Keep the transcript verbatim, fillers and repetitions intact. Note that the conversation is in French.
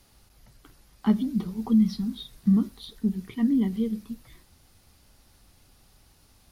Avide de reconnaissance, Motz veut clamer la vérité.